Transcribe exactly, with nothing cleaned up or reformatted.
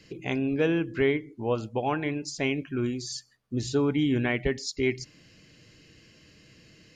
Engelbreit was born in Saint Louis, Missouri, United States.